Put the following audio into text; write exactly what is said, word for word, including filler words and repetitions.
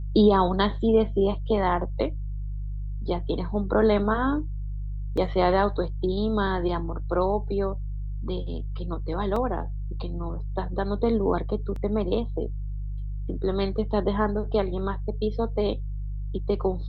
y aún así decides quedarte, ya tienes un problema, ya sea de autoestima, de amor propio, de que no te valoras, que no estás dándote el lugar que tú te mereces. Simplemente estás dejando que alguien más te pisotee y te confunde